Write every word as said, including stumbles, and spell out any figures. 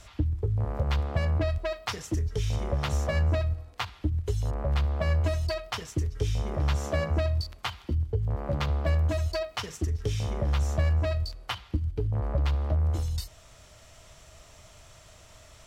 Just a kiss. Just a kiss. Just a kiss.